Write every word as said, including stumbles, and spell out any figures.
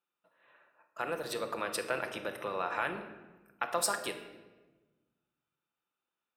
karena terjebak kemacetan akibat kelelahan atau sakit.